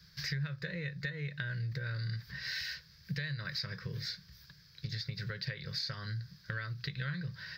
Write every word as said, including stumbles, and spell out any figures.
to have day day and um, day and night cycles, you just need to rotate your sun around a particular angle.